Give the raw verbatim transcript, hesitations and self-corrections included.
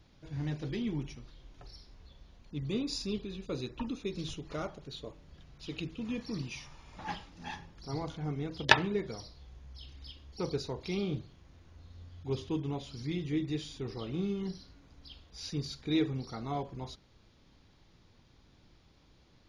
Ferramenta bem útil e bem simples de fazer. Tudo feito em sucata, pessoal. Isso aqui tudo ia pro lixo. É uma ferramenta bem legal. Então, pessoal, quem gostou do nosso vídeo aí, deixa o seu joinha, se inscreva no canal para o nosso